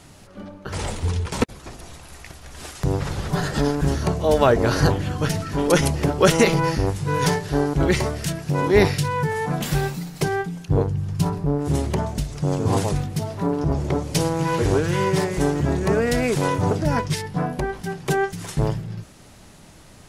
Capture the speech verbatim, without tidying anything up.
Oh my god. Wait, wait, wait. Wait. Wait, wait, wait, wait, wait, come back.